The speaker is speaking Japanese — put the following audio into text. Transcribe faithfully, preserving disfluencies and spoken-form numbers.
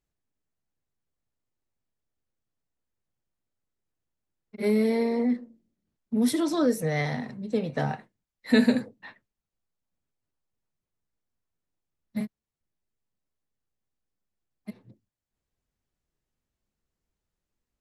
ええー、面白そうですね。見てみたい。え